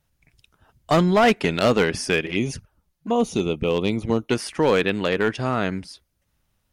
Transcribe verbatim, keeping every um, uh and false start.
Unlike in other cities, most of the buildings weren't destroyed in later times.